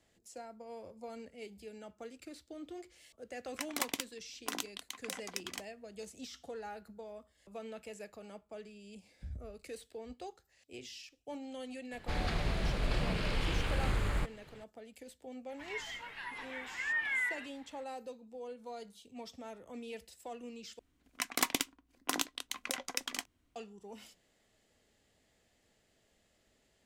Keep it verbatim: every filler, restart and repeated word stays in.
Van egy nappali központunk, tehát a roma közösségek közelébe, vagy az iskolákban vannak ezek a nappali központok, és onnan jönnek a az iskolák, jönnek a nappali központban is, és szegény családokból, vagy most már amiért falun is van, alulról.